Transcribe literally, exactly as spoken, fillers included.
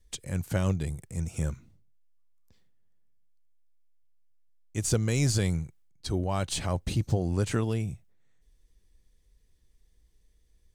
and founding in him. It's amazing to watch how people literally